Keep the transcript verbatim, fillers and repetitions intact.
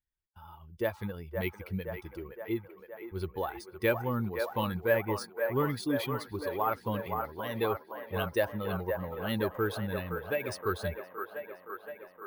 Oh, definitely make the commitment to do it. It was a blast. DevLearn was fun in Vegas. Learning Solutions was a lot of fun in Orlando, and I'm definitely more of an Orlando person than I am a Vegas person.